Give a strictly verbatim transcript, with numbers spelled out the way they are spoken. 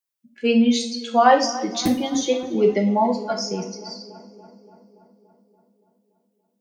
finished twice the championship with the most assists.